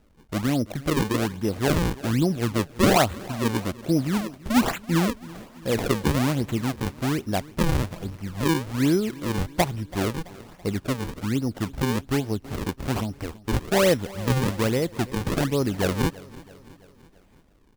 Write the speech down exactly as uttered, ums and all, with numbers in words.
eh bien, on coupait les galettes des rois, le nombre de plats qu'il y avait de convives, plus nous. Cette dernière était donc appelée la part du vieux vieux et la part du pauvre. Elle était destinée donc au premier pauvre qui se présentait. Le fève de la galette est un symbole également